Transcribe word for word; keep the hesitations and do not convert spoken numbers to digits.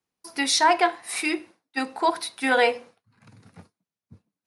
de chagrin fut de courte durée.